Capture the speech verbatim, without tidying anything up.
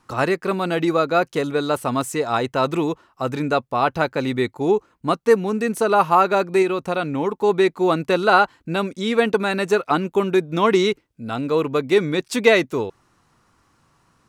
ಕಾರ್ಯಕ್ರಮ ನಡೀವಾಗ ಕೆಲ್ವೆಲ್ಲ ಸಮಸ್ಯೆ ಆಯ್ತಾದ್ರೂ ಅದ್ರಿಂದ ಪಾಠ ಕಲಿಬೇಕು ಮತ್ತೆ ಮುಂದಿನ್ಸಲ ಹಾಗಾಗ್ದೇ ಇರೋ ಥರ ನೋಡ್ಕೋಬೇಕು ಅಂತೆಲ್ಲ ನಮ್ ಈವೆಂಟ್ ಮ್ಯಾನೇಜರ್ ಅನ್ಕೊಂಡಿದ್ನೋಡಿ ನಂಗವ್ರ್ ಬಗ್ಗೆ ಮೆಚ್ಚುಗೆ ಆಯ್ತು.